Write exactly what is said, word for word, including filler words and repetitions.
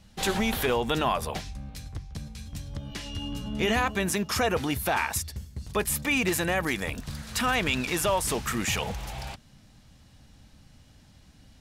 to refill the nozzle. It happens incredibly fast, but speed isn't everything. Timing is also crucial.